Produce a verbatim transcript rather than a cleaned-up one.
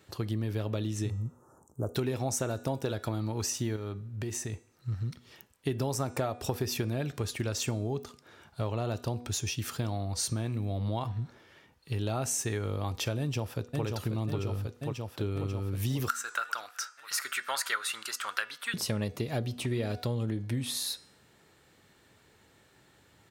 entre guillemets, verbalisé. Mmh. La tolérance à l'attente, elle a quand même aussi euh, baissé. Mmh. Et dans un cas professionnel, postulation ou autre, alors là, l'attente peut se chiffrer en semaines ou en mois. Mmh. Et là, c'est euh, un challenge en fait pour l'être humain de, en fait, pour, de, de vivre cette attente. Est-ce que tu penses qu'il y a aussi une question d'habitude ? Si on a été habitué à attendre le bus